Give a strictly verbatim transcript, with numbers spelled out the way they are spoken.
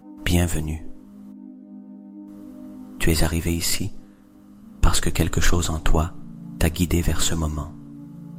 bienvenue. Tu es arrivé ici parce que quelque chose en toi t'a guidé vers ce moment.